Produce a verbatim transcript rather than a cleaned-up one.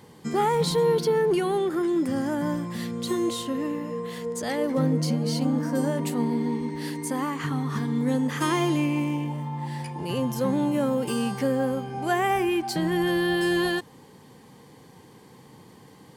来世间永恒的真实，在忘情星河中，在浩瀚人海里，你总有一个位置。